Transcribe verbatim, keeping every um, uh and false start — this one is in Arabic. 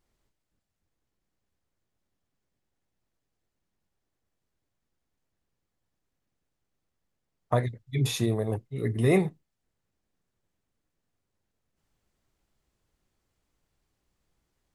حاجة بتمشي من غير رجلين.